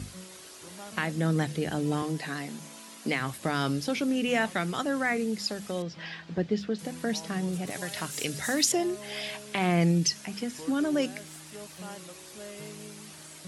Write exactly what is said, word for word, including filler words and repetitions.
I've known Lefty a long time now, from social media, from other writing circles, but this was the first time we had ever talked in person, and I just want to like